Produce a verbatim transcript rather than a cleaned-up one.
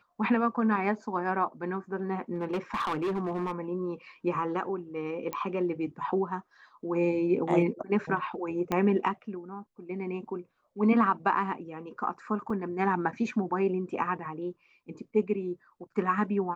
وإحنا بقى كنا عيال صغيرة بنفضل ن نلِف حواليهم وهُم عمّالين ي يعلّقوا ال الحاجة اللي بيدبحوها و و أيوه، أيوه. ونفرح ويتعمل أكل ونقعد كلّنا ناكل ونلعب بقى يعني كأطفال كنا بنلعب ما فيش موبايل أنتِ قاعدة عليه، أنتِ بتجري وبتلعبي